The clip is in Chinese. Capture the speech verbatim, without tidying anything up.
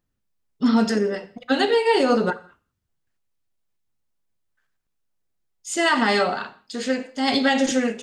啊，对对对，你们那边应该也有的吧？现在还有啊，就是但一般就是